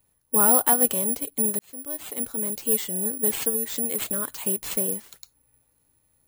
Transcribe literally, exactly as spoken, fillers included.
While elegant in the simplest implementation, this solution is not type-safe.